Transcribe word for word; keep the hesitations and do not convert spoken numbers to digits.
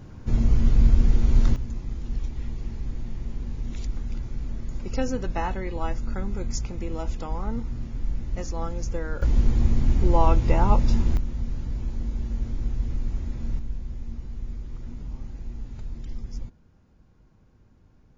Because of the battery life, Chromebooks can be left on as long as they're logged out.